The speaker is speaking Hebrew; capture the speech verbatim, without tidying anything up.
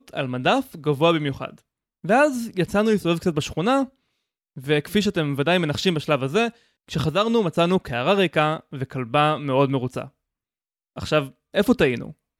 על מדף גבוה במיוחד. ואז יצאנו להסתובב קצת בשכונה, וכפי שאתם ודאי מנחשים בשלב הזה, כשחזרנו מצאנו קערה ריקה וכלבה מאוד מרוצה. עכשיו, איפה טעינו?